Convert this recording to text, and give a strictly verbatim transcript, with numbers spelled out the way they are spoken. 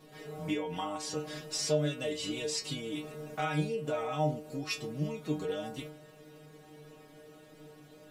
Biomassa são energias que ainda há um custo muito grande